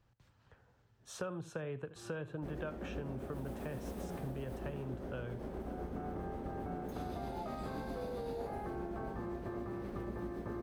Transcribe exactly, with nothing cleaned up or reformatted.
Some say that certain deduction from the tests can be attained, though.